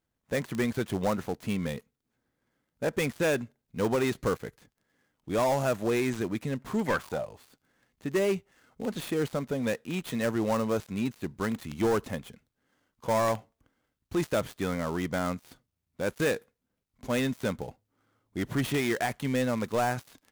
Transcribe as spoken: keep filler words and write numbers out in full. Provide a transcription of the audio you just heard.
Thanks for being such a wonderful teammate. That being said, nobody is perfect. We all have ways that we can improve ourselves. Today, I want to share something that each and every one of us needs to bring to your attention. Carl, please stop stealing our rebounds. That's it. Plain and simple. We appreciate your acumen on the glass,